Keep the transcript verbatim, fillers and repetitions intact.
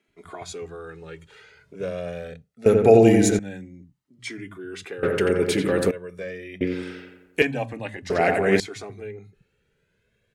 crossover and like the the bullies and then Judy Greer's character and the two guards, whatever, they end up in like a drag race or something.